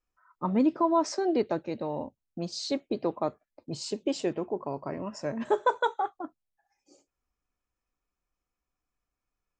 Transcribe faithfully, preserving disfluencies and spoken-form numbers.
アメリカは住んでたけど、ミシシッピとか、ミシシッピ州どこかわかります？